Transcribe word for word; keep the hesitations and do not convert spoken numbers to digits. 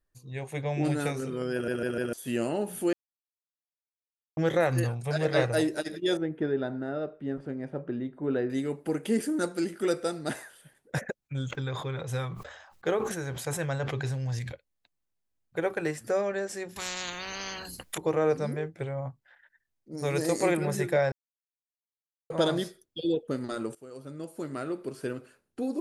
Yo fui con Una muchas, verdadera revelación fue. muy eh, random, fue muy Hay, raro. hay- hay días en que de la nada pienso en esa película y digo, ¿por qué es una película tan mala? Te lo juro. O sea, creo que se, se hace mala porque es un musical. Creo que la historia sí fue un poco rara ¿Mm? también, pero sobre todo En, por en el cambio, musical. para No, mí todo fue malo. Fue, o sea, no fue malo por ser. Pudo